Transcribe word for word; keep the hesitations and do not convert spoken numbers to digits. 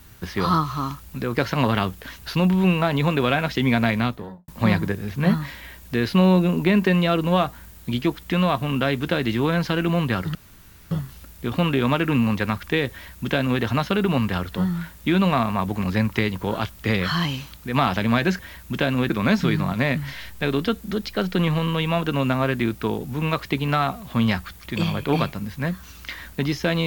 ですよ。はあはあ、でお客さんが笑う、その部分が日本で笑えなくちゃ意味がないなと翻訳でですね、はあはあ、でその原点にあるのは戯曲っていうのは本来舞台で上演されるものであると、うん、で本で読まれるものじゃなくて舞台の上で話されるものであるというのが、うん、まあ、僕の前提にこうあって、はい、でまあ当たり前です、舞台の上でのねそういうのはね、うんうん、だけどどどっちかというと日本の今までの流れでいうと文学的な翻訳っていうのが割と多かったんですね。で実際に